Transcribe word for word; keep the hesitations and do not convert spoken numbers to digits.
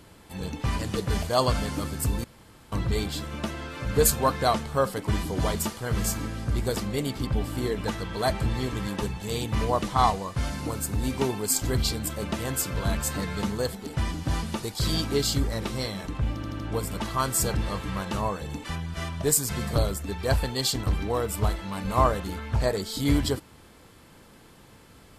and the, and the development of its legal foundation. This worked out perfectly for white supremacy because many people feared that the black community would gain more power once legal restrictions against blacks had been lifted. The key issue at hand was the concept of minority. This is because the definition of words like minority had a huge effect